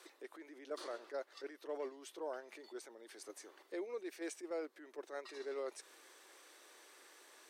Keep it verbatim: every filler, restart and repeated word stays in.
e quindi Villafranca ritrova lustro anche in queste manifestazioni. È uno dei festival più importanti a livello nazionale.